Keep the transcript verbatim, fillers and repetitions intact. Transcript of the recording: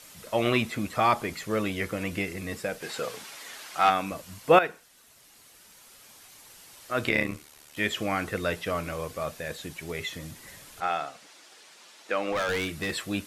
only two topics really you're going to get in this episode. Um, but again, just wanted to let y'all know about that situation. Uh, don't worry, this week